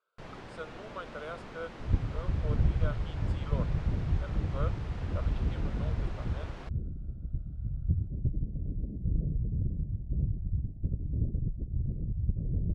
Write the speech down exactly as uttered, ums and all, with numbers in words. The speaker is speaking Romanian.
să nu mai trăiască împotrirea minților. Pentru că, dacă citim în Noul Testament,